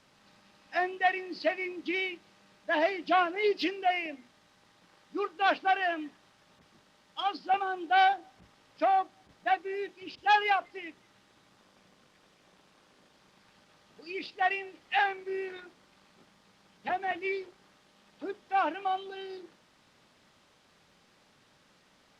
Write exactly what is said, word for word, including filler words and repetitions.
En derin sevinci ve heyecanı içindeyim. Yurttaşlarım, az zamanda çok ve büyük işler yaptık. Bu işlerin en büyük temeli Türk kahramanlığı,